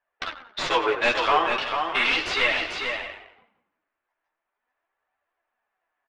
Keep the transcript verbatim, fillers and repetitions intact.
Sauver notre âme égyptienne.